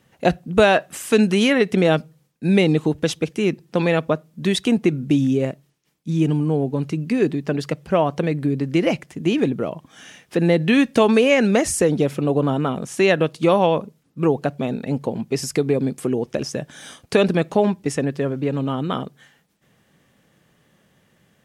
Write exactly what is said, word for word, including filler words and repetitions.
Jag börjar fundera lite mer människoperspektiv. De menar på att du ska inte be genom någon till Gud, utan du ska prata med Gud direkt. Det är väl bra. För när du tar med en messenger från någon annan, ser du att jag har bråkat med en, en kompis och ska be om förlåtelse. Tar jag inte med kompisen utan jag vill be någon annan.